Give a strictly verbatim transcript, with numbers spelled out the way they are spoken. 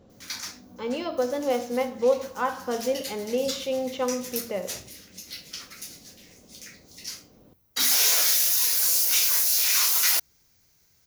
I knew a person who has met both Art Fazil and Lee Shih Chung Peter.